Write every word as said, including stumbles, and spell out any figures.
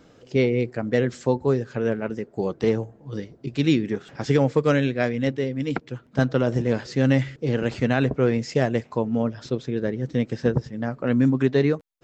que cambiar el foco y dejar de hablar de cuoteo o de equilibrios. Así como fue con el gabinete de ministros, tanto las delegaciones eh, regionales, provinciales, como las subsecretarías tienen que ser designadas con el mismo criterio